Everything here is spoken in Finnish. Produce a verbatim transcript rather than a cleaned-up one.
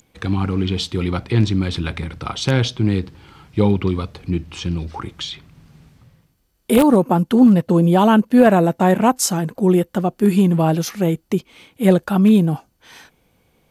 jotka mahdollisesti olivat ensimmäisellä kertaa säästyneet, joutuivat nyt sen uhriksi. Euroopan tunnetuin jalan pyörällä tai ratsain kuljettava pyhiinvaellusreitti El Camino